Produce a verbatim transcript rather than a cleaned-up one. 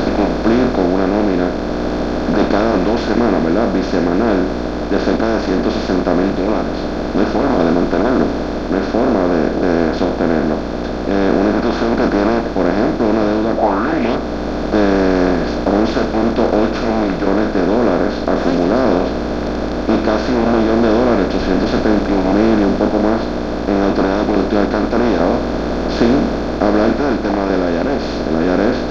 cumplir con una nómina de cada dos semanas, ¿verdad? Bisemanal, de cerca de ciento sesenta mil dólares. No hay forma de mantenerlo, no hay forma de, de sostenerlo. Eh, una institución que tiene, por ejemplo, una deuda con Luma de once punto ocho millones de dólares acumulados y casi un millón de dólares, ochocientos setenta y un mil y un poco más en la Autoridad de Producto y Alcantarillado, sin hablarte del tema del I R S. El I R S